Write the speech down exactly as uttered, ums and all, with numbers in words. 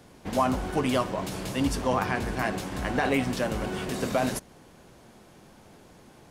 one for the other. They need to go hand in hand. And that, ladies and gentlemen, is the balance.